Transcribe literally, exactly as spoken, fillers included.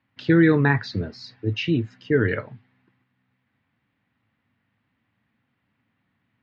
Curio Maximus, the chief curio.